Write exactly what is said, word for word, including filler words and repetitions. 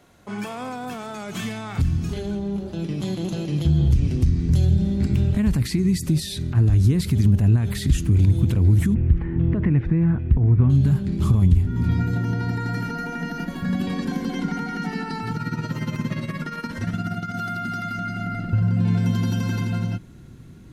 Ένα ταξίδι στις αλλαγές και τις μεταλλάξεις του ελληνικού τραγουδιού τα τελευταία ογδόντα χρόνια.